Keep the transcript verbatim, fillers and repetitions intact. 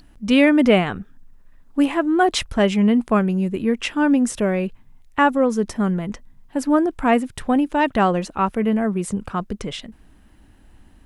Dear Madame, we have much pleasure in informing you that your charming story, Averil's Atonement, has won the prize of twenty-five dollars offered in our recent competition.